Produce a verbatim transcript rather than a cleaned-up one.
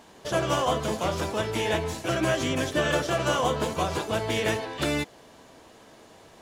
Шаргал алтын кашыклар кирәк, төрмә җимешләре шаргал алтын кашыклар кирәк.